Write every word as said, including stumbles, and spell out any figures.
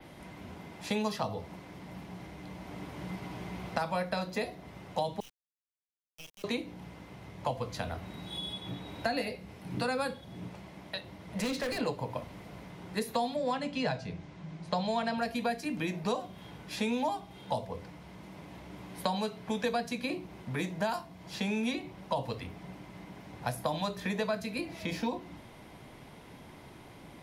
সিংহ শাবক। তারপর একটা হচ্ছে কপতি কপচ্ছানা। তাহলে তোরা এবার জিনিসটাকে লক্ষ্য কর যে স্তম্ভ ওয়ানে কি আছে। স্তম্ভ ওয়ানে আমরা কি পাচ্ছি? বৃদ্ধ, সিংহ, কপত। স্তম্ভ টুতে পাচ্ছি কি? বৃদ্ধা, সিংহী, কপতি। আর স্তম্ভ থ্রিতে পাচ্ছি কি? শিশু,